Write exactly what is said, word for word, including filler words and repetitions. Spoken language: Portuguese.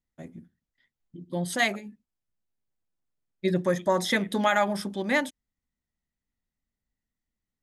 E conseguem. E depois podes sempre tomar alguns suplementos.